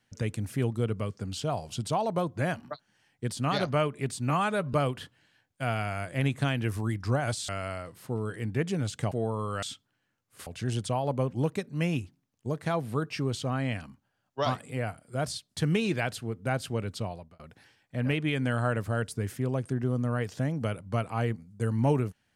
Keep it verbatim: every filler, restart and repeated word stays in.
they can feel good about themselves. It's all about them. It's not yeah. about, it's not about uh, any kind of redress uh, for Indigenous for cultures. It's all about, look at me. Look how virtuous I am. Right. Uh, yeah. That's, to me, that's what, that's what it's all about. And yeah. maybe in their heart of hearts, they feel like they're doing the right thing, but, but I, their motive